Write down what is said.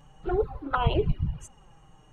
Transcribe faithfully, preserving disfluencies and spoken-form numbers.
Don't mind.